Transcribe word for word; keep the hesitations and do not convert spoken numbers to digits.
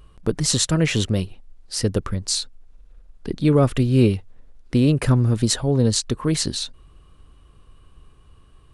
"But this astonishes me," said the prince, "that year after year the income of His Holiness decreases."